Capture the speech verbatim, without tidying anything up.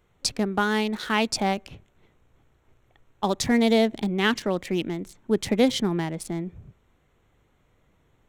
to combine high-tech, alternative, and natural treatments with traditional medicine